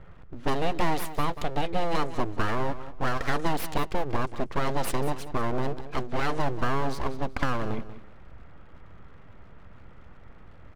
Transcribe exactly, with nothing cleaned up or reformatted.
The leaders fought the digging of the bow, while others scattered up to try the same experiment at the other bows of the colony.